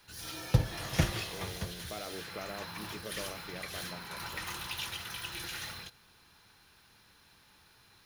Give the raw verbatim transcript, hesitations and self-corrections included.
eh, para buscar y fotografiar pandas.